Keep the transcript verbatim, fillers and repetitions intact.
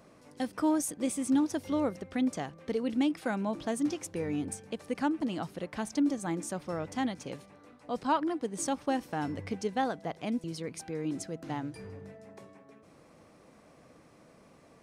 Of course, this is not a flaw of the printer, but it would make for a more pleasant experience if the company offered a custom-designed software alternative, or partnered with a software firm that could develop that end-user experience with them.